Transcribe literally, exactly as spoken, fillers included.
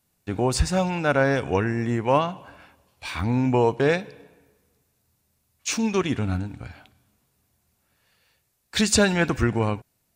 그리고 세상 나라의 원리와 방법에 충돌이 일어나는 거예요. 크리스찬임에도 불구하고